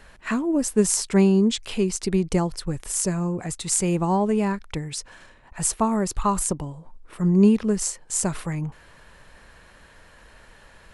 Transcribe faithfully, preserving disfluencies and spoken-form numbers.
How was this strange case to be dealt with so as to save all the actors, as far as possible, from needless suffering?